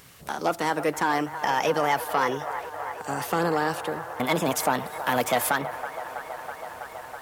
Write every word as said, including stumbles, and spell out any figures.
Uh, love to have a good time, uh, able to have fun. Uh, fun and laughter. And anything that's fun, I like to have fun.